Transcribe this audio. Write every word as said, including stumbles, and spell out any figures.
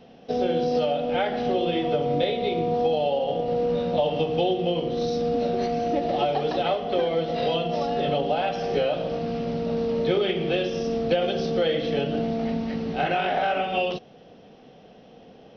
This is uh, actually the mating call of the bull moose. I was outdoors once in Alaska doing this demonstration, and I had a most